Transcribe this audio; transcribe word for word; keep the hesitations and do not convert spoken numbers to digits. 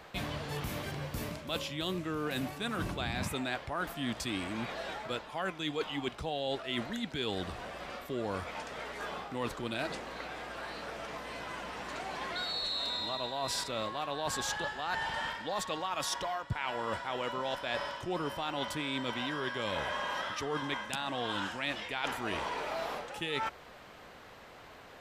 Much younger and thinner class than that Parkview team, but hardly what you would call a rebuild for North Gwinnett. A lot of lost, a uh, lot of lost, a lot lost a lot of star power, however, off that quarterfinal team of a year ago. Jordan McDonald and Grant Godfrey kick.